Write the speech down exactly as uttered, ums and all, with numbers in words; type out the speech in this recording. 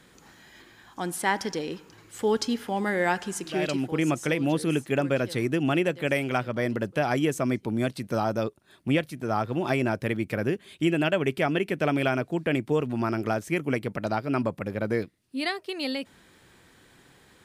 On Saturday, forty former Iraqi security forces குடிமக்களை மோசூலுக்கு இடம்பெறச் செய்து மனித கேடயங்களாக பயன்படுத்த ஐ எஸ் அமைப்பு முயற்சித்ததாக முயற்சித்ததாகவும் ஐநா தெரிவிக்கிறது. இந்த நடவடிக்கை அமெரிக்க தலைமையிலான கூட்டணி போர் விமானங்களால் சீர்குலைக்கப்பட்டதாக நம்பப்படுகிறது. ஈராக்கின் எல்லை